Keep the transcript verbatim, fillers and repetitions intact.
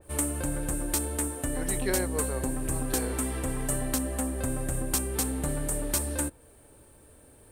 여기 교회보다 없는데.